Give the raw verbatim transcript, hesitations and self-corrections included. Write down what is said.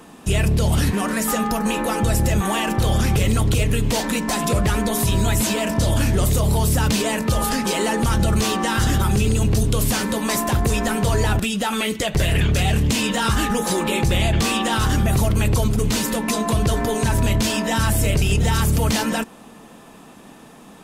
No recen por mí cuando esté muerto, que no quiero hipócritas llorando si no es cierto. Los ojos abiertos y el alma dormida, a mí ni un puto santo me está cuidando la vida. Mente pervertida, lujuria y bebida, mejor me compro un pisto que un condón por unas metidas. Heridas por andar